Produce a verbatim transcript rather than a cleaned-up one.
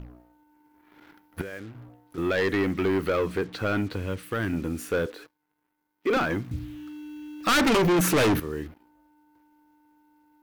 Then the lady in blue velvet turned to her friend and said, "You know, I believe in slavery."